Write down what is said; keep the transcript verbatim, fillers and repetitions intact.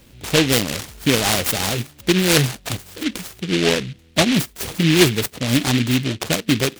programmer here at I S I. Been here, I think, for almost ten years at this point. I'm a D B, correct me, but